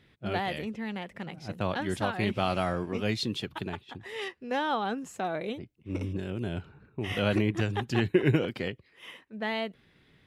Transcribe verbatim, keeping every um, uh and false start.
Okay. Bad internet connection. I thought I'm you were sorry. talking about our relationship connection. No, I'm sorry. No, no. What do I need to do? Okay. Bad